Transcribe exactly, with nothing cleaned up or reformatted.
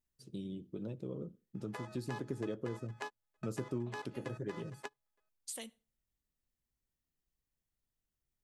y pues nadie te va a ver. Entonces yo siento que sería por eso. No sé tú, ¿tú qué preferirías? Sí.